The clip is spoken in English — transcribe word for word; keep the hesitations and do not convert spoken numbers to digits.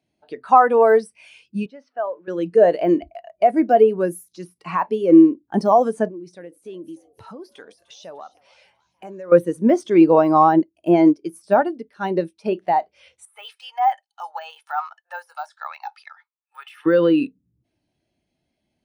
your car doors. You just felt really good. And everybody was just happy. And until all of a sudden we started seeing these posters show up. And there was this mystery going on. And it started to kind of take that safety net away from those of us growing up here. Which really